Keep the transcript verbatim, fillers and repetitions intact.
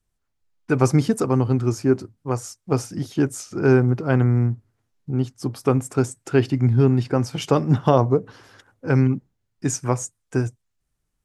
Was mich jetzt aber noch interessiert, was, was ich jetzt äh, mit einem nicht substanzträchtigen Hirn nicht ganz verstanden habe, ähm, ist, was de,